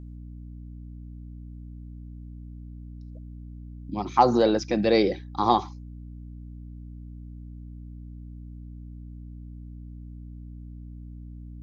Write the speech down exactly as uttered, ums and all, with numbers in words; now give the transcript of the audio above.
من حظ الاسكندريه. اها.